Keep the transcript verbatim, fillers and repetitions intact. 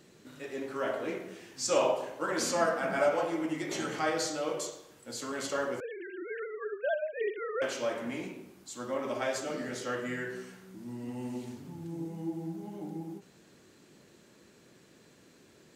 incorrectly. So we're going to start, and I want you, when you get to your highest note, and so we're going to start with like me. So we're going to the highest note. You're going to start here.